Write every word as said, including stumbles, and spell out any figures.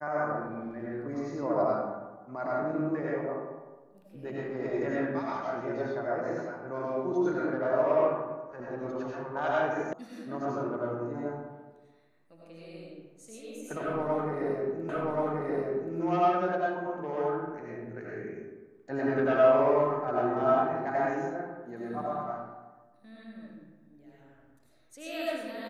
en el juicio a Martín Lutero de que el Papa quería su cabeza, pero justo el emperador, el de los chocolates, no se lo permitía. Ok, sí, sí. Pero porque, no, porque no había tal control entre el emperador alemán, el Kaiser, y el Papa. Mm, ya. Sí, al final